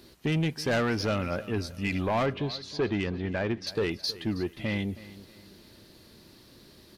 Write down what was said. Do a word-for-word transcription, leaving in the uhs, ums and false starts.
Phoenix, Arizona is the largest city in the United States to retain